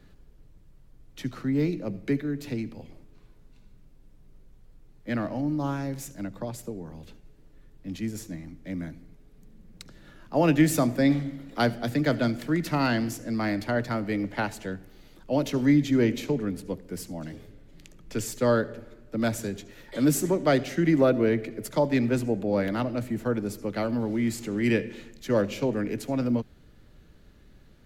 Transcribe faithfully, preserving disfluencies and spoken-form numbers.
to create a bigger table in our own lives and across the world. In Jesus' name, amen. I want to do something I've, I think I've done three times in my entire time of being a pastor. I want to read you a children's book this morning to start the message. And this is a book by Trudy Ludwig. It's called The Invisible Boy. And I don't know if you've heard of this book. I remember we used to read it to our children. It's one of the most